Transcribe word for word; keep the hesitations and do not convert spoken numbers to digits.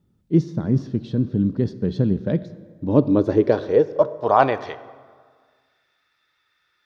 اس science fiction film کے special effects بہت مضحکہ خیز اور پرانے تھے۔